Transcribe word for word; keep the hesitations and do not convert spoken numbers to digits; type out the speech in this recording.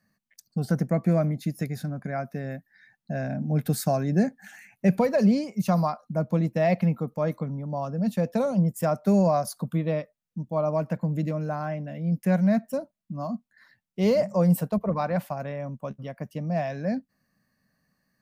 sono state proprio amicizie che sono create eh, molto solide, e poi da lì, diciamo, dal Politecnico e poi col mio modem, eccetera, ho iniziato a scoprire un po' alla volta con video online internet, no? E ho iniziato a provare a fare un po' di H T M L,